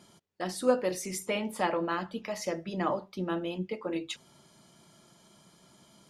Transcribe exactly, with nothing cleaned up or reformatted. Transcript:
La sua persistenza aromatica si abbina ottimamente con il cioccolato.